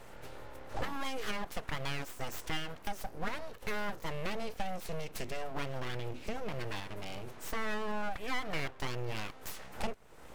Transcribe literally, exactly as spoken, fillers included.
Knowing how to pronounce this term is one of the many things you need to do when learning human anatomy, so you're not done yet.